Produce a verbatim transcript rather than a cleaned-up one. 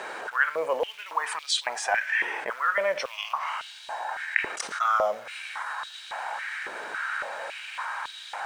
We're going to move a little bit away from the swing set, and we're going to draw um,